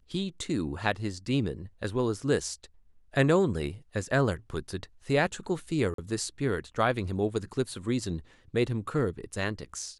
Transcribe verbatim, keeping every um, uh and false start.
He, too, had his demon as well as Liszt, and only, as Ehlert puts it, theatrical fear of this spirit driving him over the cliffs of reason made him curb its antics.